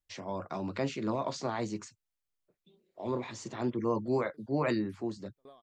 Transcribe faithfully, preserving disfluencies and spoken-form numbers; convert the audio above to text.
شعار، او ما كانش اللي هو اصلا عايز يكسب. عمره ما حسيت عنده اللي هو جوع جوع الفوز ده.